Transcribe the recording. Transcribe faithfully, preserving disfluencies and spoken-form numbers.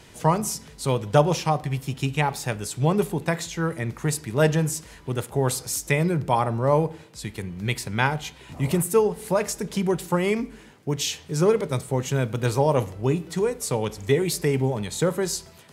fronts. So the double shot P P T keycaps have this wonderful texture and crispy legends with, of course, a standard bottom row, so you can mix and match. You can still flex the keyboard frame, which is a little bit unfortunate, but there's a lot of weight to it, so it's very stable on your surface.